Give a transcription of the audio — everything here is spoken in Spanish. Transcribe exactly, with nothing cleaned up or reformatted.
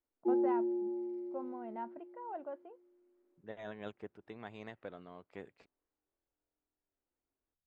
O sea, como en África o algo así. En el que tú te imagines, pero no que,